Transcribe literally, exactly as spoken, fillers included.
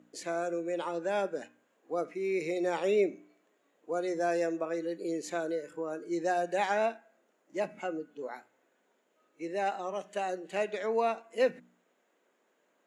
الإنسان من عذابه وفيه نعيم. ولذا ينبغي للإنسان إخوان إذا دعا يفهم الدعاء. إذا أردت أن تدعو افهم